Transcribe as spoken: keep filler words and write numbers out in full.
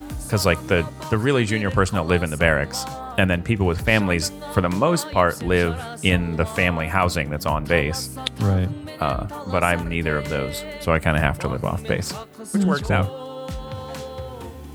because like the, the really junior personnel live in the barracks, and then people with families, for the most part, live in the family housing that's on base. Right. Uh, but I'm neither of those, so I kind of have to live off base, which that's works cool. out.